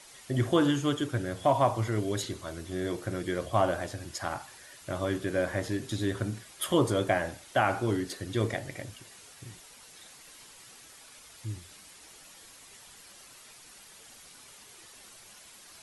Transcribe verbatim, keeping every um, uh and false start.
那就或者是说，就可能画画不是我喜欢的，就是我可能觉得画的还是很差，然后就觉得还是就是很挫折感大过于成就感的感觉。嗯。